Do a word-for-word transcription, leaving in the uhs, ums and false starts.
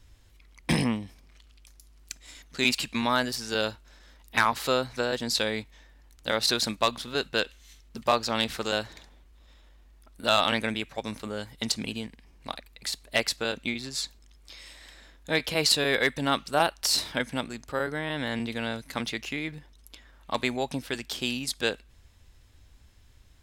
Please keep in mind this is a alpha version, so there are still some bugs with it, but the bugs are only for the they're only going to be a problem for the intermediate, like ex expert users. Okay, so open up that, open up the program, and you're going to come to your cube. I'll be walking through the keys, but